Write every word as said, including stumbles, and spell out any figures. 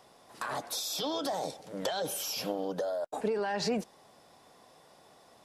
Отсюда до сюда. Приложить.